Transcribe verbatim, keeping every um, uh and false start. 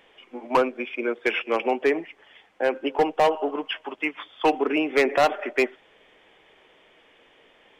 humanos e financeiros que nós não temos, e como tal o grupo desportivo soube reinventar-se e tem